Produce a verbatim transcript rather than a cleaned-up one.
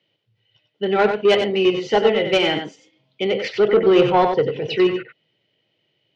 The North Vietnamese southern advance inexplicably halted for three